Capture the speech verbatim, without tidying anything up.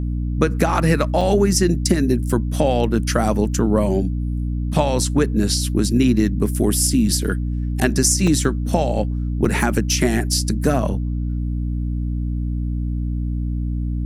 But God had always intended for Paul to travel to Rome. Paul's witness was needed before Caesar, and to Caesar, Paul would have a chance to go.